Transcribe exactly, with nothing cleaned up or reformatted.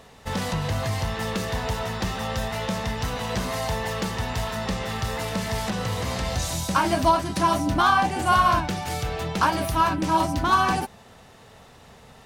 Alle Worte tausendmal gesagt, alle Fragen tausendmal gefragt.